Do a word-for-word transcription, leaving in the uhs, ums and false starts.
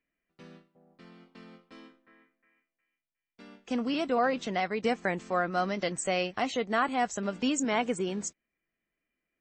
Can we adore each and every different for a moment and say, I should not have some of these magazines?